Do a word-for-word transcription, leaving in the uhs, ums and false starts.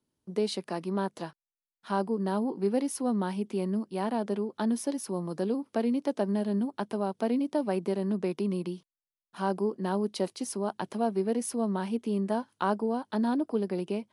ಉದ್ದೇಶಕ್ಕಾಗಿ ಮಾತ್ರ. ಹಾಗೂ ನಾವು ವಿವರಿಸುವ ಮಾಹಿತಿಯನ್ನು ಯಾರಾದರೂ ಅನುಸರಿಸುವ ಮೊದಲು ಪರಿಣಿತ ತಜ್ಞರನ್ನು ಅಥವಾ ಪರಿಣಿತ ವೈದ್ಯರನ್ನು ಭೇಟಿ ನೀಡಿ. ಹಾಗೂ ನಾವು ಚರ್ಚಿಸುವ ಅಥವಾ ವಿವರಿಸುವ ಮಾಹಿತಿಯಿಂದ ಆಗುವ ಅನಾನುಕೂಲಗಳಿಗೆ